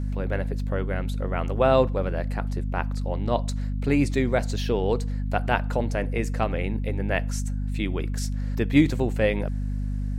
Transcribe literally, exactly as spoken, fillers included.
employee benefits programs around the world, whether they're captive backed or not, please do rest assured that that content is coming in the next few weeks. The beautiful thing